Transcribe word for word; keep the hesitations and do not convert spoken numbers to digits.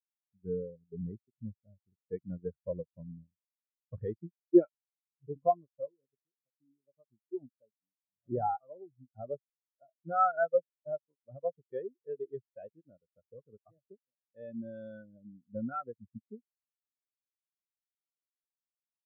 de, de meesterknecht eigenlijk. Zeker na het wegvallen van, uh, van Jesus. Ja, dat kwam het zo. Wat had hij toen? Ja, hij was, nou, hij was, hij, hij was oké. Okay. De eerste tijd, nou dat zag je ook, dat was achter. En uh, daarna werd hij ziek.